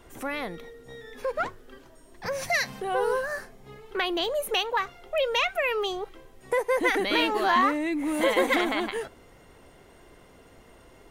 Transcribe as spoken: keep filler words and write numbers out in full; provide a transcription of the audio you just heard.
friend. uh, My name is Mengwa. Remember me. Mengwa. Mengwa.